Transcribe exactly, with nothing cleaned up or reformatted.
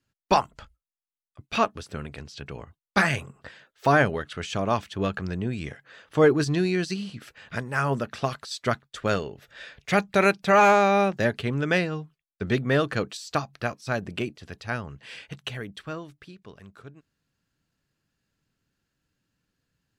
Bump! A pot was thrown against a door. Bang! Fireworks were shot off to welcome the new year, for it was New Year's Eve, and now the clock struck twelve. Tra-ta-ra-tra! There came the mail. The big mail coach stopped outside the gate to the town. It carried twelve people and couldn't...